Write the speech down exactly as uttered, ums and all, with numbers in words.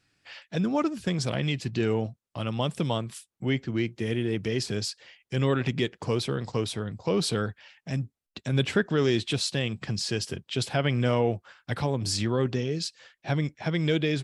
And then what are the things that I need to do on a month to month, week to week, day to day basis in order to get closer and closer and closer? And And the trick really is just staying consistent, just having no, I call them zero days, having, having no days